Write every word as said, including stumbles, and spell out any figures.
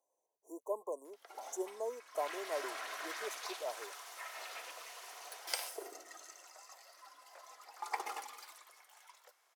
ही company Chennai, Tamil Nadu येथे स्थित आहे.